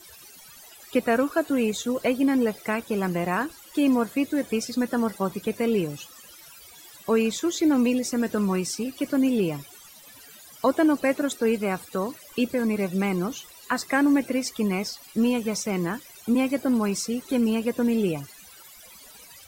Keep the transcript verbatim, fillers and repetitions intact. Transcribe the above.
Και τα ρούχα του Ιησού έγιναν λευκά και λαμπερά και η μορφή του επίσης μεταμορφώθηκε τελείως. Ο Ιησούς συνομίλησε με τον Μωυσή και τον Ηλία. Όταν ο Πέτρος το είδε αυτό, είπε ονειρευμένος, «Ας κάνουμε τρεις σκηνές, μία για σένα, μία για τον Μωυσή και μία για τον Ηλία».